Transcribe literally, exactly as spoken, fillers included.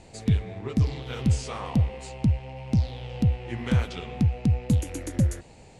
In rhythm and sound. Imagine.